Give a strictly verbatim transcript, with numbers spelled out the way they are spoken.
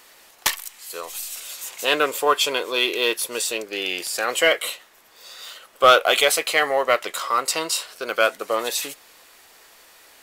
still. And unfortunately, it's missing the soundtrack. But I guess I care more about the content than about the bonus feature.